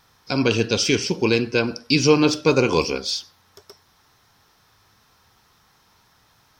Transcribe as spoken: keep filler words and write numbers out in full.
Amb vegetació suculenta i zones pedregoses.